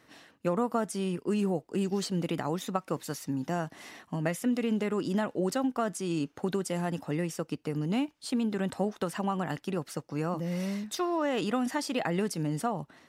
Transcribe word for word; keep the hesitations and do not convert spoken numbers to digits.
여러 가지 의혹, 의구심들이 나올 수밖에 없었습니다. 어, 말씀드린 대로 이날 오전까지 보도 제한이 걸려 있었기 때문에 시민들은 더욱더 상황을 알 길이 없었고요. 네. 추후에 이런 사실이 알려지면서